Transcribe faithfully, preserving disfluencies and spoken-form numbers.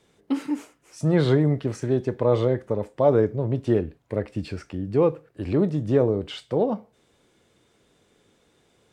снежинки в свете прожекторов, падает, ну, метель практически идет. И люди делают что?